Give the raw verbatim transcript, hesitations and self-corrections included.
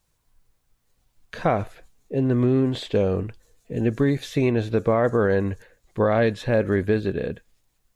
Cuff in The Moonstone, and a brief scene as the barber in Brideshead Revisited.